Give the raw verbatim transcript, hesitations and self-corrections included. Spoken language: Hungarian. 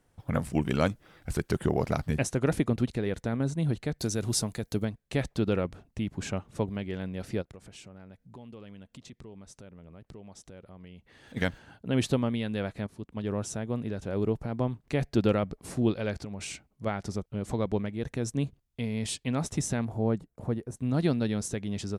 hanem full villany. Ez egy tök jó volt látni. Ezt a grafikont úgy kell értelmezni, hogy kétezer-huszonkettőben kettő darab típusa fog megjelenni a Fiat Professionalnek. Gondolom, mint a kicsi ProMaster, meg a nagy ProMaster, ami igen. Nem is tudom, milyen neveken fut Magyarországon, illetve Európában. Kettő darab full elektromos változat fog abból megérkezni, és én azt hiszem, hogy, hogy ez nagyon-nagyon szegényes ez a